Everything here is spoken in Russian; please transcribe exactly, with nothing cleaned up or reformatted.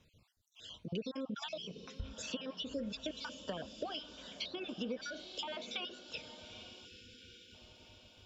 Геленбайк семьдесят девяносто. Ой, шесть девяносто шесть.